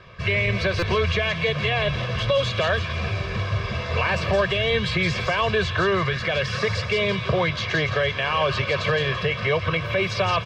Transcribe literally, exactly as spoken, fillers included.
Games as a Blue Jacket, yeah, slow start. Last four games, he's found his groove. He's got a six-game point streak right now as he gets ready to take the opening face-off.